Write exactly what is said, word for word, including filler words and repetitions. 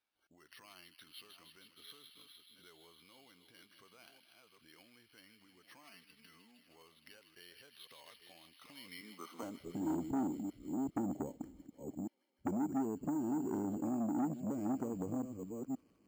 We're trying to circumvent the system. There was no intent for that. The only thing we were trying to do was get a head start on cleaning the fences. The nuclear plant is on the east bank of the Hudson.